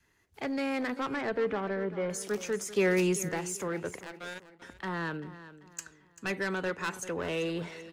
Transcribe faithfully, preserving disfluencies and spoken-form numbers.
And then I got my other daughter this Richard Scarry's Best Storybook Ever. Um, my grandmother passed away